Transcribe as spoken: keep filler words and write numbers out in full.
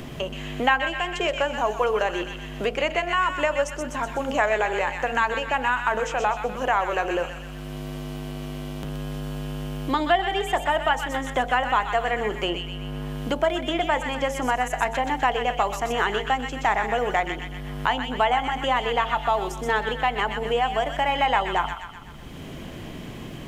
नागरिकांची एकच धावपळ उडाली। विक्रेत्यांना आपल्या वस्तू झाकून घ्याव्या लागल्या तर नागरिकांना आडोशाला उभं राहावं लागलं। मंगळवारी सकाळपासूनच ढगाळ वातावरण होते। दुपारी दीड वाजण्याच्या सुमारास अचानक आलेल्या पावसाने अनेकांची तारांबळ उडाली। ऐन हिवाळ्यामध्ये आलेला हा पाऊस नागरिकांना भुवया वर करायला लावला।